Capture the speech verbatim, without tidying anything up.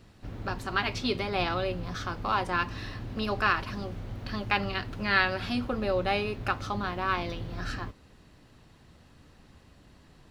แบบสามารถแอคทีฟได้แล้วอะไรอย่างเงี้ยค่ะก็อาจจะมีโอกาสทางทางการงานให้คุณเบลได้กลับเข้ามาได้อะไรอย่างเงี้ยค่ะ